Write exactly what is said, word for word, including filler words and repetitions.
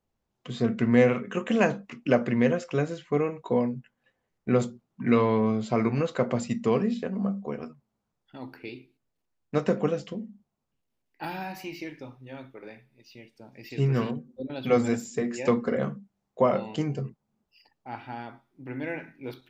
Pues el primer, creo que las la primeras clases fueron con los los alumnos capacitores, ya no me acuerdo. Ok. ¿No te acuerdas tú? Ah, sí, es cierto, ya me acordé, es cierto, es Sí, cierto, sí. ¿no? Fueron los Los de primeros días sexto, creo. Cua con... quinto. Ajá, primero los